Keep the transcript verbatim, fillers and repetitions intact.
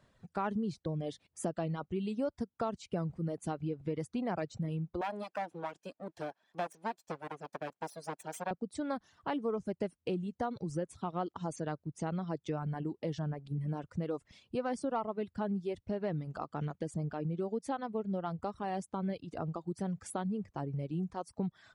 Կարմիր տոն էր, սակայն ապրիլի յոթը կարճ կյանք ունեցավ եւ վերստին առաջնային պլան եկավ մարտի ութը, բայց ոչ թե որովհետեւ այդպես ուզեց հասարակությունը, այլ որովհետեւ էլիտան ուզեց խաղալ հասարակությանը հաճոյանալու էժանագին հնարքներով։ Եվ այսօր առավել քան երբևէ մենք ականատես ենք այն իրողությանը, որ նորանկախ Հայաստանը իր անկախության քսանհինգ տարիների ընթացքում